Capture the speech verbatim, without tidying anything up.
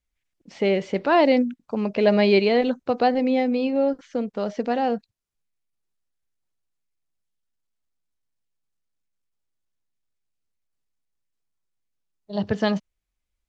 se separen, como que la mayoría de los papás de mis amigos son todos separados. Las personas.